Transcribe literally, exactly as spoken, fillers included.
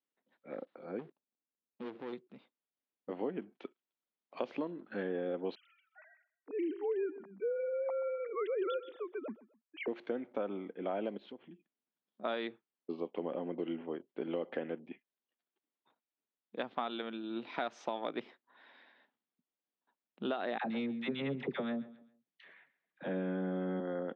آه، هاي وفويد دي. افويد اصلا. آه، بص، شفت انت ال- العالم السفلي؟ ايوه بالظبط، هم هم دول الفويد اللي هو الكائنات دي. يا معلم الحياة الصعبة دي. لا يعني اديني انت كمان. آه